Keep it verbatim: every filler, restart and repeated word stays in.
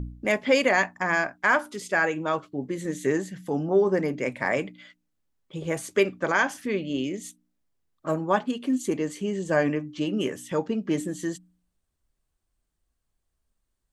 Now, Peter, uh, after starting multiple businesses for more than a decade, he has spent the last few years on what he considers his zone of genius, helping businesses